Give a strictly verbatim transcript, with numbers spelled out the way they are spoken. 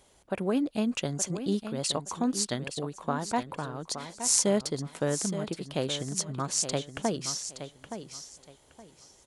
But when entrance and egress are constant or required by crowds, certain further modifications must take place.